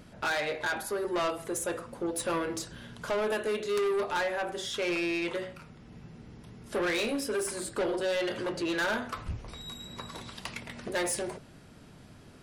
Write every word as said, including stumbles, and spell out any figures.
I absolutely love this like cool toned color that they do. I have the shade three, so this is Golden Medina. Nice and cool.